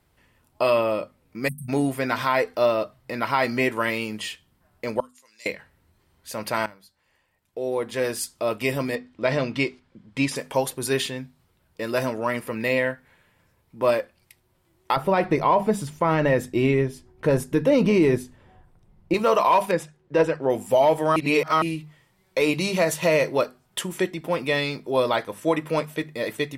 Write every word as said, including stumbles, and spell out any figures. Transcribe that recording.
uh, make a move in the high uh in the high mid range and work from there sometimes, or just uh, get him in, let him get decent post position and let him reign from there. But I feel like the offense is fine as is, because the thing is, even though the offense doesn't revolve around A D, A D has had what two fifty point game, or like a forty point, fifty